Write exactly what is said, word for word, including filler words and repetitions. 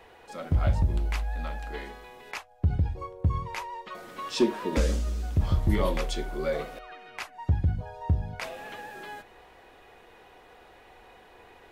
Started high school in ninth grade. Chick-fil-A. We all love Chick-fil-A.